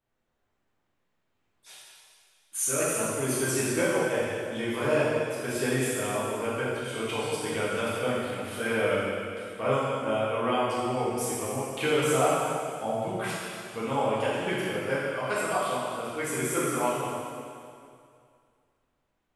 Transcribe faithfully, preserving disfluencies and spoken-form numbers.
C'est vrai que c'est un peu les spécialistes, même bon, eh, les vrais spécialistes, hein, on répète tout sur une chanson, c'était quand même Daft Punk qui ont fait, euh, par exemple, euh, Around the World, c'est vraiment que ça, en boucle, pendant euh, quatre minutes, quoi. Après, ça marche, hein. Daft Punk, c'est les seuls à avoir